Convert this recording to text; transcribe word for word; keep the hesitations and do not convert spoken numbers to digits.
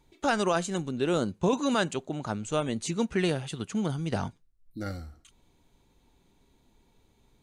판으로 하시는 분들은 버그만 조금 감수하면 지금 플레이 하셔도 충분합니다. 네.